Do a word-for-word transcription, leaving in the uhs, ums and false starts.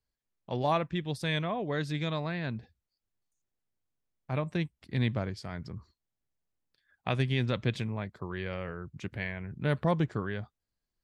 A lot of people saying, oh, where's he going to land? I don't think anybody signs him. I think he ends up pitching like Korea or Japan. No, probably Korea.